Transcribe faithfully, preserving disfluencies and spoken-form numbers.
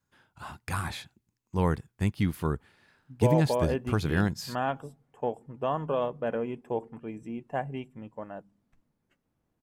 Oh, gosh, Lord, thank you for giving us the perseverance. مغز تخمدان را برای تخم ریزی تحریک می کند.